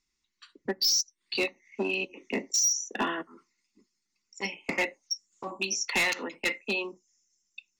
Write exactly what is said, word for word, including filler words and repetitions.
First Giphy, it's um, it's a hip, obese coyote with hip pain.